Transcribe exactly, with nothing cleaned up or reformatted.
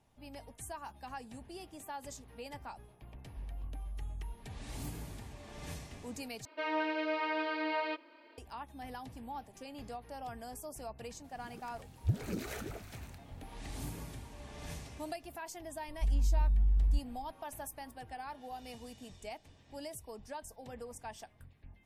में उत्साह, कहा यूपीए की साजिश बेनकाब। ऊटी में आठ महिलाओं की मौत, ट्रेनी डॉक्टर और नर्सों से ऑपरेशन कराने का आरोप। मुंबई की फैशन डिजाइनर ईशा की मौत पर सस्पेंस बरकरार, गोवा में हुई थी डेथ, पुलिस को ड्रग्स ओवरडोज का शक।